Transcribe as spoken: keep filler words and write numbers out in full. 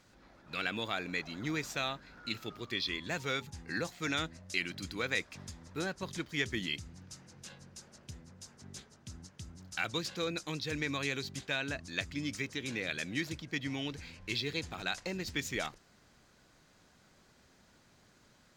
Dans la morale Made in U S A, il faut protéger la veuve, l'orphelin et le toutou avec, peu importe le prix à payer. À Boston, Angel Memorial Hospital, la clinique vétérinaire la mieux équipée du monde est gérée par la M S P C A.